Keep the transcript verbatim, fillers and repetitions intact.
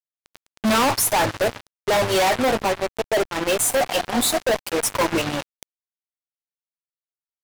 No obstante, la unidad normalmente permanece en uso porque es conveniente.